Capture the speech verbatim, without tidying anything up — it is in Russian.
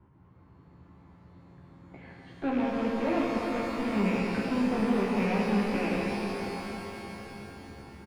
Что можно сделать, если какие-то вирусы можно сделать?